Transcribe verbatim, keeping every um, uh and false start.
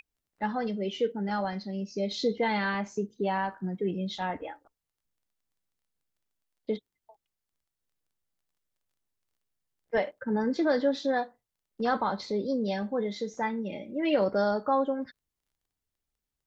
然后你回去可能要完成一些试卷呀、C T 啊，可能就已经十二点了。就是对，可能这个就是你要保持一年或者是三年，因为有的高中